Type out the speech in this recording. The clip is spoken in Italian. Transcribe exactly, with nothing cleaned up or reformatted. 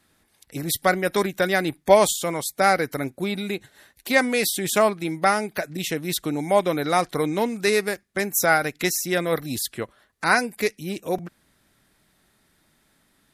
I risparmiatori italiani possono stare tranquilli. Chi ha messo i soldi in banca, dice Visco in un modo o nell'altro, non deve pensare che siano a rischio. Anche gli obbligati